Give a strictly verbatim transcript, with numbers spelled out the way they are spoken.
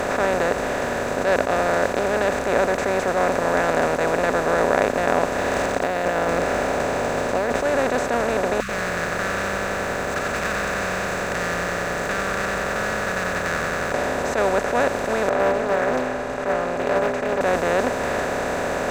kind of, that are, even if the other trees were going from around them, they would never grow right now. And um, largely they just don't need to be. So with what we've already learned from the other tree that I did,